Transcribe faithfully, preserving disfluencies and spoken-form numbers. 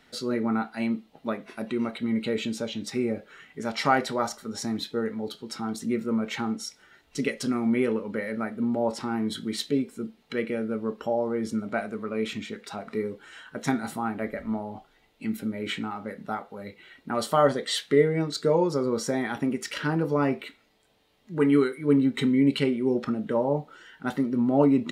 When I aim, like I do my communication sessions here, is I try to ask for the same spirit multiple times to give them a chance to get to know me a little bit. And like the more times we speak, the bigger the rapport is and the better the relationship type deal. I tend to find I get more information out of it that way. Now, as far as experience goes, as I was saying, I think it's kind of like when you when you communicate, you open a door. And I think the more you